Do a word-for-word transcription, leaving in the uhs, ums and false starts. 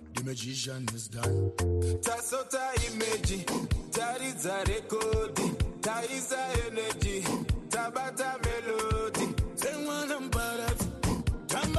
The magician is done. Tasota image, Tariza recording, Taiza energy, Tabata melody. Say one